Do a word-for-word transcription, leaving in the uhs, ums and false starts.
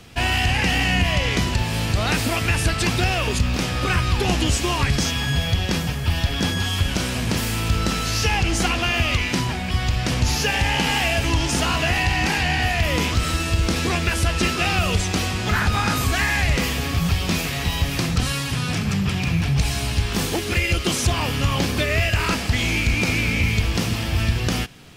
É promessa de Deus pra todos nós. Jerusalém, Jerusalém, promessa de Deus pra você. O brilho do sol não terá